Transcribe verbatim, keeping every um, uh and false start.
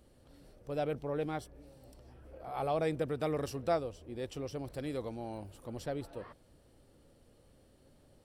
puede haber problemas a la hora de interpretar los resultados, y de hecho los hemos tenido, como, como se ha visto.